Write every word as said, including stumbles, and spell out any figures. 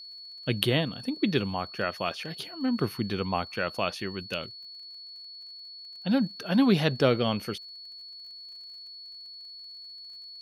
Again, I think we did a mock draft last year. I can't remember if we did a mock draft last year with Doug. I know I know we had Doug on for